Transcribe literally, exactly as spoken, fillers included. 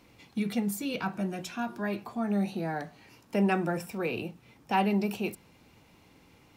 You can see up in the top right corner here the number three. That indicates